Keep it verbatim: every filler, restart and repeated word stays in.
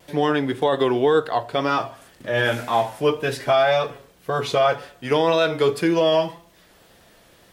Morning before I go to work, I'll come out and I'll flip this coyote first side. You don't want to let him go too long